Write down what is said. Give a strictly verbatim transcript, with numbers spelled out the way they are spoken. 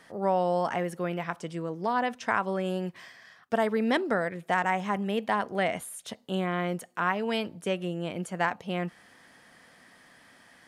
role. I was going to have to do a lot of traveling. But I remembered that I had made that list, and I went digging into that pan.